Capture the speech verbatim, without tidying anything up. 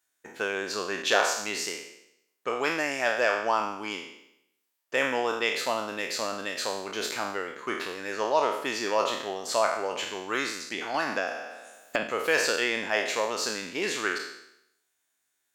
blues or they're just music. But when they have that one win, then will the next one and the next one and the next one will just come very quickly. And there's a lot of physiological and psychological reasons behind that. And Professor Ian H. Robertson, in his research,